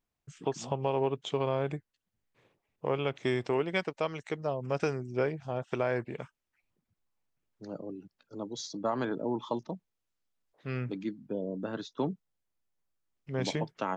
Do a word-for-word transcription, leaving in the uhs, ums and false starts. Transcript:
بص عمال برضه شغل عادي. اقول لك ايه، تقول لي كده انت بتعمل الكبده عامه ازاي في العادي يعني؟ اقول لك انا بص بعمل الاول خلطه. امم. بجيب آه، بهرس توم. ماشي. وبحط